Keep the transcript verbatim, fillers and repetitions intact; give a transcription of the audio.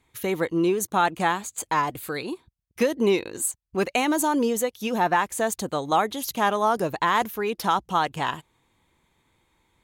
Favorite news podcasts ad-free? Good news! With Amazon Music, you have access to the largest catalog of ad-free top podcasts.